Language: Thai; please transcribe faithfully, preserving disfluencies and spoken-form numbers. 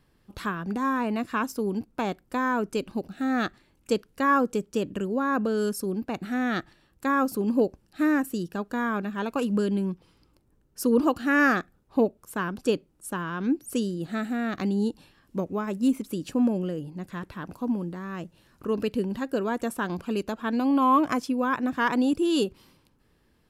ถามได้นะคะศูนย์ แปด เก้า เจ็ด หก ห้า เจ็ด เก้า เจ็ด เจ็ดหรือว่าเบอร์ศูนย์ แปด ห้า เก้า ศูนย์ หก ห้า สี่ เก้า เก้านะคะแล้วก็อีกเบอร์นึงศูนย์ หก ห้า หก สาม เจ็ด สาม สี่ ห้า ห้าอันนี้บอกว่ายี่สิบสี่ชั่วโมงเลยนะคะถามข้อมูลได้รวมไปถึงถ้าเกิดว่าจะสั่งผลิตภัณฑ์น้องๆอาชีวะนะคะอันนี้ที่